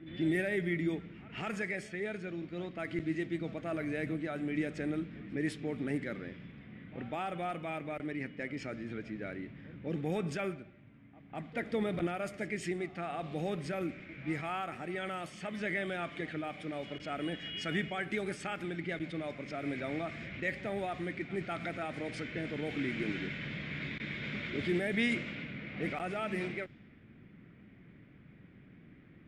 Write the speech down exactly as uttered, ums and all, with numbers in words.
कि मेरा ये वीडियो हर जगह शेयर ज़रूर करो ताकि बीजेपी को पता लग जाए, क्योंकि आज मीडिया चैनल मेरी सपोर्ट नहीं कर रहे हैं और बार बार बार बार मेरी हत्या की साजिश रची जा रही है। और बहुत जल्द, अब तक तो मैं बनारस तक ही सीमित था, अब बहुत जल्द बिहार, हरियाणा, सब जगह मैं आपके खिलाफ चुनाव प्रचार में सभी पार्टियों के साथ मिलकर अभी चुनाव प्रचार में जाऊंगा। देखता हूँ आप में कितनी ताकत है, आप रोक सकते हैं तो रोक लीजिए मुझे, क्योंकि मैं भी एक आज़ाद हिंद के